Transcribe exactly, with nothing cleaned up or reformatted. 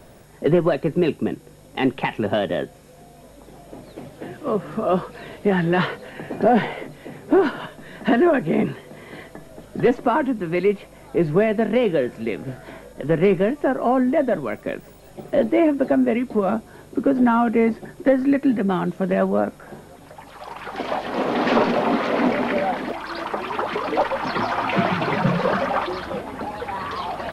They work as milkmen and cattle herders. Oh, oh, Ya Allah. Oh, oh, hello again. This part of the village is where the Regars live. The Regars are all leather workers. Uh, they have become very poor because nowadays there's little demand for their work.